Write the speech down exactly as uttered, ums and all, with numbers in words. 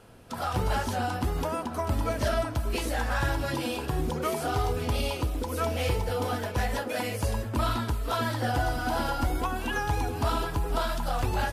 Compassion, more compassion. Peace and harmony is all we need to make the world a better place. More, more love.